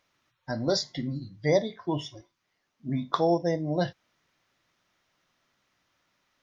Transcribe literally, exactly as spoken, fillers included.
And listen to me very closely. We call them lifts.